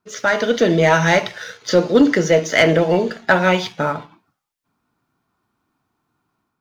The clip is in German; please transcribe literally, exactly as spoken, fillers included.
Zweidrittelmehrheit zur Grundgesetzänderung erreichbar.